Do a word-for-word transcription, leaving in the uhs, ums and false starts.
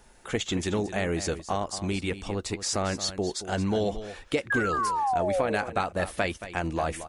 Christians in all areas of arts, media, politics, science, sports and more get grilled. Uh, we find out about their faith and life